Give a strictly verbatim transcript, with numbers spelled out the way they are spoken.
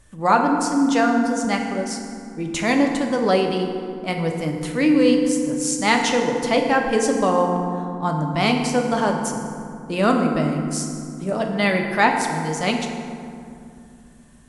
Robinson Jones's necklace, return it to the lady, and within three weeks the snatcher will take up his abode on the banks of the Hudson, the only banks the ordinary cracksman is anxious